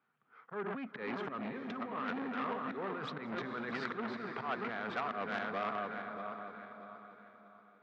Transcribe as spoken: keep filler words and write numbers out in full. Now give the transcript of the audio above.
Heard weekdays from noon to one. Now you're listening to an exclusive podcast of